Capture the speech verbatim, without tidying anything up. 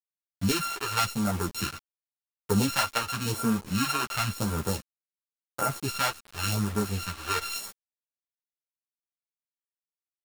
This is lesson number two. Beneath our definitions, usually comes from events. First, we start with the business of the risk.